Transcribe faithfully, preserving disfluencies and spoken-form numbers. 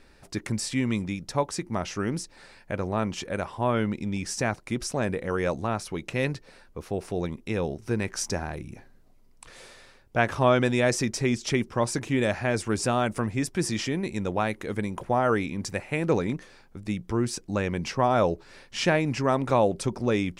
After consuming the toxic mushrooms at a lunch at a home in the South Gippsland area last weekend before falling ill the next day. Back home, and the A C T's Chief Prosecutor has resigned from his position in the wake of an inquiry into the handling of the Bruce Lehrmann trial. Shane Drumgold took leave